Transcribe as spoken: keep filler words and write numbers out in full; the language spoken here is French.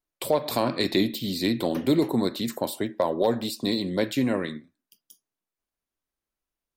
Trois trains étaient utilisés dont deux locomotives construites par Walt Disney Imagineering.